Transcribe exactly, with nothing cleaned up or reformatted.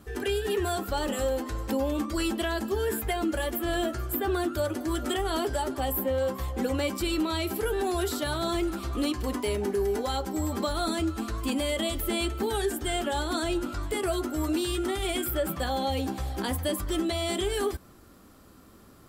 Primăvară, tu-mi pui dragostea în brață, să mă întorc cu drag acasă. Lume cei mai frumoși ani nu-i putem lua cu bani. Tinerețe colț de rai, te rog cu mine să stai. Astăzi când mereu